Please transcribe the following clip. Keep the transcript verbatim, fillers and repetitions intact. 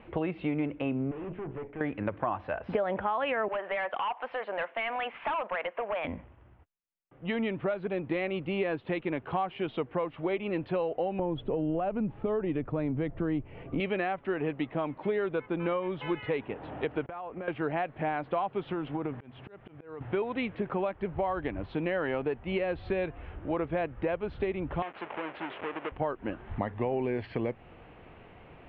Police Union a major victory in the process. Dylan Collier was there as officers and their families celebrated the win. Union President Danny Diaz taking a cautious approach, waiting until almost eleven thirty to claim victory, even after it had become clear that the noes would take it. If the ballot measure had passed, officers would have been stripped of their ability to collective bargain, a scenario that Diaz said would have had devastating consequences for the department. My goal is to let